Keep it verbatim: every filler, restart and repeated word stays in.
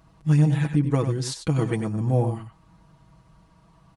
My unhappy brother is starving on the moor.